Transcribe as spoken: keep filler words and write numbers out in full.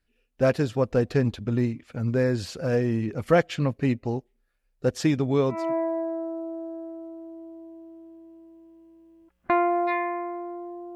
That is what they tend to believe. And there's a, a fraction of people that see the world through.